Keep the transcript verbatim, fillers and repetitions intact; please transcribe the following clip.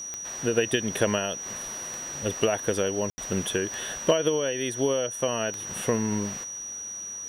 that they didn't come out as black as I wanted them to. By the way, these were fired from